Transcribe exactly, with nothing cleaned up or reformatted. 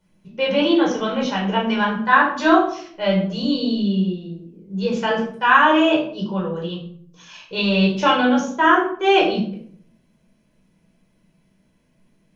Il peperino secondo me c'ha il grande vantaggio eh, di, di esaltare i colori. E ciò nonostante, il